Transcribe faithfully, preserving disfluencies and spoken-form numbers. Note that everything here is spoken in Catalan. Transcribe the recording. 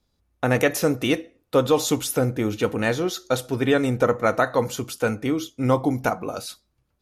En aquest sentit, tots els substantius japonesos es podrien interpretar com substantius no comptables.